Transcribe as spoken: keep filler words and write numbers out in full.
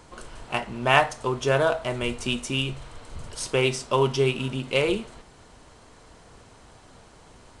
at Matt Ojeda, M A T T space O J E D A.